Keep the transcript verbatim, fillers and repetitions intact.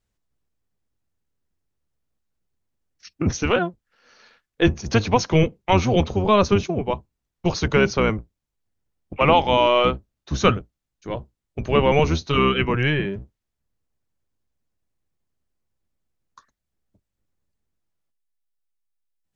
C'est vrai, hein? Et t- toi, tu penses qu'on un jour on trouvera la solution ou pas? Pour se connaître soi-même. Ou alors euh, tout seul, tu vois? On pourrait vraiment juste euh, évoluer. Et...